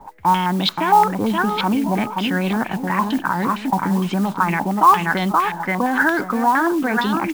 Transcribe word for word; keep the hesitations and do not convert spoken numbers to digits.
And Michelle is the twenty-sixth curator of fashion art at the Museum of Fine Arts Boston, where her groundbreaking